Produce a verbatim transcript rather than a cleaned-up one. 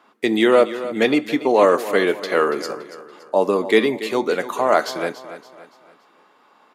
In Europe, many people are afraid of terrorism, although getting killed in a car accident